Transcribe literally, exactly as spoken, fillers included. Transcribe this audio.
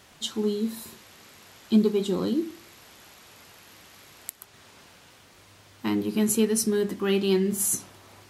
each leaf individually. And you can see the smooth gradients